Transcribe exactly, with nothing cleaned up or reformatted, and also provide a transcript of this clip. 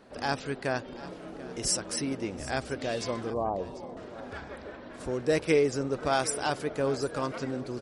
Africa is succeeding. Africa is on the rise. For decades in the past, Africa was a continent with